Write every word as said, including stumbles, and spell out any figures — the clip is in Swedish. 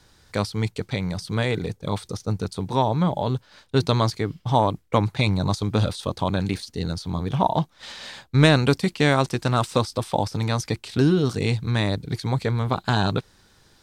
så mycket pengar som möjligt. Det är oftast inte ett så bra mål, utan man ska ha de pengarna som behövs för att ha den livsstilen som man vill ha. Men då tycker jag alltid att den här första fasen är ganska klurig med, liksom, okej, okay, men vad är det?